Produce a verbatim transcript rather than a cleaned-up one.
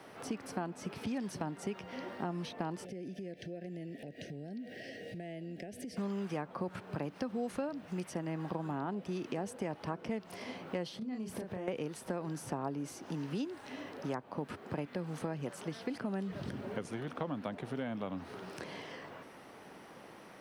zwanzig vierundzwanzig am Stand der I G Autorinnen und Autoren. Mein Gast ist nun Jakob Bretterhofer mit seinem Roman Die erste Attacke. Erschienen ist er bei Elster und Salis in Wien. Jakob Bretterhofer, herzlich willkommen. Herzlich willkommen, danke für die Einladung.